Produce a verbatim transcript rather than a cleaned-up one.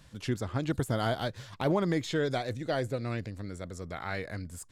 the troops one hundred percent. I I, I want to make sure that if you guys don't know anything from this episode, that I am dis-